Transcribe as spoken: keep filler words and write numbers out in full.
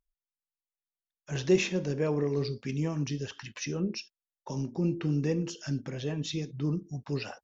Es deixa de veure les opinions i descripcions com contundents en presència d'un oposat.